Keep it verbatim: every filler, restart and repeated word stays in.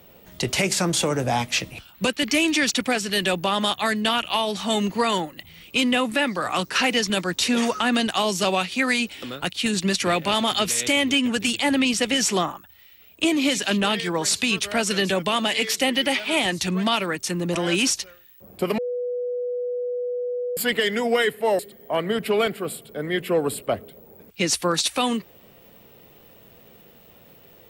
to take some sort of action. But the dangers to President Obama are not all homegrown. In November, al-Qaeda's number two, Ayman al-Zawahiri, accused Mister Obama of standing with the enemies of Islam. In his inaugural speech, President Obama extended a hand to moderates in the Middle East. To the seek a new way forward on mutual interest and mutual respect. His first phone